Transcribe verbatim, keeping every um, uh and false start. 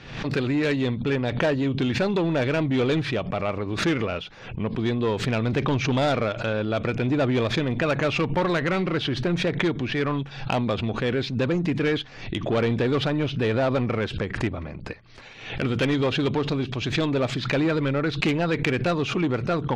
durante el día y en plena calle, utilizando una gran violencia para reducirlas, no pudiendo finalmente consumar eh, la pretendida violación en cada caso por la gran resistencia que opusieron ambas mujeres de veintitrés y cuarenta y dos años de edad respectivamente. El detenido ha sido puesto a disposición de la Fiscalía de Menores, quien ha decretado su libertad con